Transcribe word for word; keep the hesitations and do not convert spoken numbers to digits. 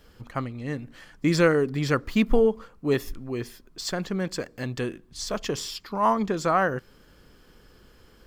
coming in. These are these are people with with sentiments and de- such a strong desire